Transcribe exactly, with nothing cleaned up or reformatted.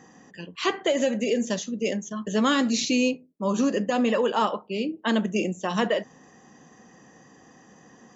حتى إذا بدي أنسى، شو بدي أنسى؟ إذا ما عندي شيء موجود قدامي لأقول آه أوكي أنا بدي أنسى، هذا